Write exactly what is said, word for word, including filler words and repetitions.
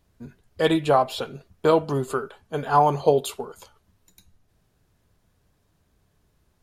Eddie Jobson, Bill Bruford, and Allan Holdsworth.